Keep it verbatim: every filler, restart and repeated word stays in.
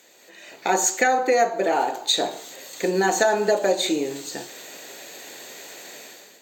Ascolta e abbraccia, che una santa pazienza.